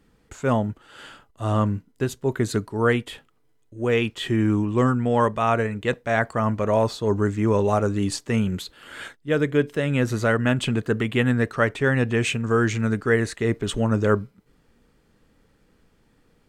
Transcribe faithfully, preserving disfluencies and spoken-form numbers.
film. Um, this book is a great way to learn more about it and get background, but also review a lot of these themes. The other good thing is, as I mentioned at the beginning, the Criterion Edition version of The Great Escape is one of their